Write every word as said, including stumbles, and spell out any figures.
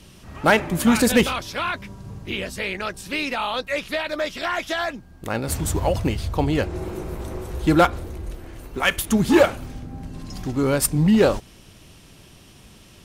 Nein, du flüchtest nicht. Wir sehen uns wieder und ich werde mich rächen. Nein, das tust du auch nicht. Komm hier. Hier bleib... Bleibst du hier. Du gehörst mir.